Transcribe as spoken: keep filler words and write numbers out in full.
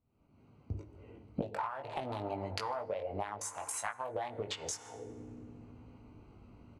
A card hanging in the doorway announced that several languages